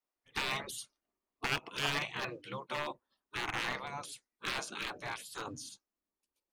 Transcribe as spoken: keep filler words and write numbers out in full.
times, Popeye and Pluto are rivals, as are their sons.